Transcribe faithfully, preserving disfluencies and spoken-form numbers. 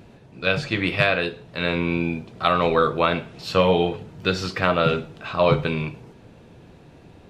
The S K V had it, and then I don't know where it went. So this is kind of how I've been